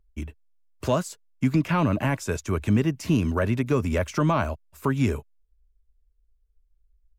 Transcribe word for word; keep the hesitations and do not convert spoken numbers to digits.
Plus, you can count on access to a committed team ready to go the extra mile for you.